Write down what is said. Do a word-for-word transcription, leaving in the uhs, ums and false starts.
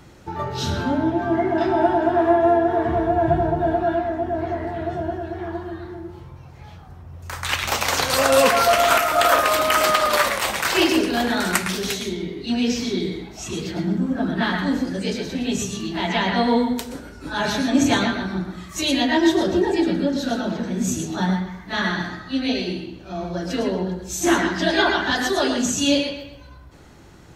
这首歌呢，就是因为是写成都的嘛，那杜甫的这首《春夜喜曲》大家都耳熟能详，嗯，所以呢，当时我听到这首歌的时候呢，我就很喜欢。那因为呃，我就想着要把它做一些。